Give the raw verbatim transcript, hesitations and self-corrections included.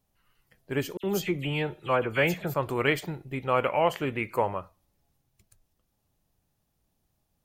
Der is ûndersyk dien nei de winsken fan toeristen dy't nei de Ofslútdyk komme.